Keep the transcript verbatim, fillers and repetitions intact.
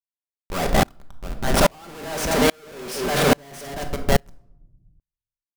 right now. And so on with us today is special guest